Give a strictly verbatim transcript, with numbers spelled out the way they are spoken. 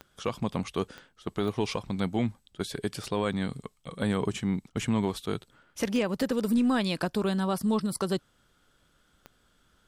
к шахматам, что, что произошел шахматный бум. То есть эти слова, они, они очень, очень многого стоят. Сергей, а вот это вот внимание, которое на вас, можно сказать,